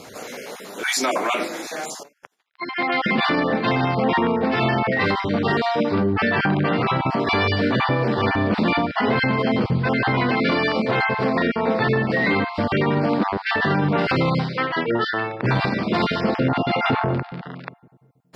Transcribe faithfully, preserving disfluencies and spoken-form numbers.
But he's not running.